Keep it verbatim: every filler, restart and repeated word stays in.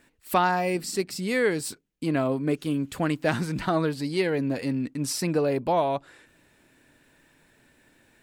five, six years, you know, making twenty thousand dollars a year in the in, in single A ball.